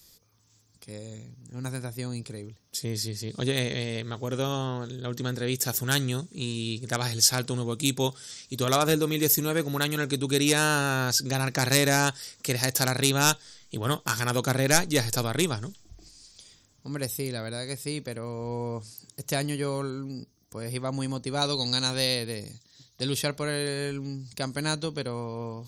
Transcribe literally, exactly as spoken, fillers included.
que es una sensación increíble. Sí, sí, sí. Oye, eh, me acuerdo en la última entrevista hace un año y dabas el salto a un nuevo equipo y tú hablabas del dos mil diecinueve como un año en el que tú querías ganar carreras, querías estar arriba y bueno, has ganado carreras y has estado arriba, ¿no? Hombre, sí, la verdad que sí, pero este año yo pues iba muy motivado, con ganas de, de, de luchar por el campeonato, pero